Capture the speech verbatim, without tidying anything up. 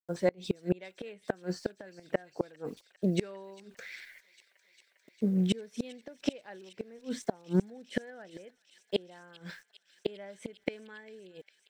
No, Sergio, mira que estamos totalmente de acuerdo. Yo, yo siento que algo que me gustaba mucho de ballet era, era ese tema